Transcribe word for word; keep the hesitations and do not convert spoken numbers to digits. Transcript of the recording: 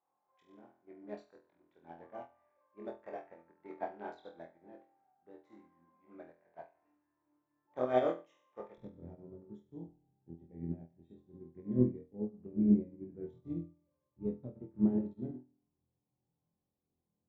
እና የሚያስከትሉትን አደጋ የመከላከል ግዴታና አስፈላጊነት በትይዩ ይመለከታል። ተወያዮች ፕሮፌሰር ብርሃኑ መንግስቱ በዚህ በዩናይትድ ስቴትስ በሚገኘው የኦልድ ዶሚኒየን ዩኒቨርሲቲ የፐብሊክ ማኔጅመንት